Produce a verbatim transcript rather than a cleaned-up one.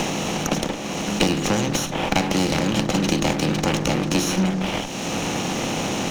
El fons atrairà una quantitat importantíssima